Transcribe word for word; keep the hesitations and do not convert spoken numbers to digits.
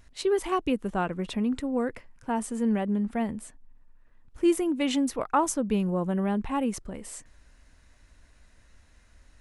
She was happy at the thought of returning to work, classes, and Redmond friends. Pleasing visions were also being woven around Patty's place.